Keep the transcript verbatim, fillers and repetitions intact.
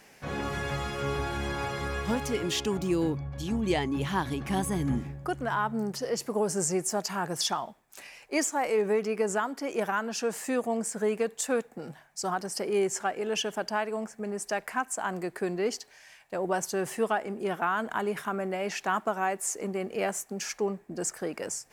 Heute im Studio Julia Nihari-Karsen. Guten Abend, ich begrüße Sie zur Tagesschau. Israel will die gesamte iranische Führungsriege töten. So hat es der israelische Verteidigungsminister Katz angekündigt. Der oberste Führer im Iran, Ali Khamenei, starb bereits in den ersten Stunden des Krieges.